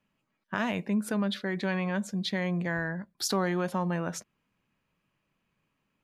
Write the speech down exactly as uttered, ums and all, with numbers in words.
Hi, thanks so much for joining us and sharing your story with all my listeners.